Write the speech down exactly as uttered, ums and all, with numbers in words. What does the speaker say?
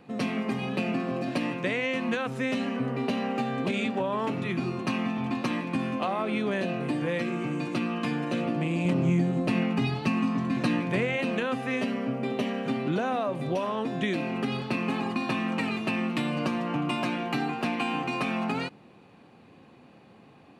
There ain't nothing we won't do. All you and me, babe, me and you. There ain't nothing love won't do.